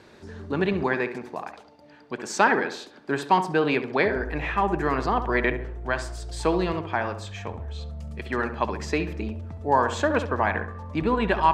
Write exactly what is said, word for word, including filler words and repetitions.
limiting where they can fly. With the Cirrus, the responsibility of where and how the drone is operated rests solely on the pilot's shoulders. If you're in public safety or are a service provider, the ability to operate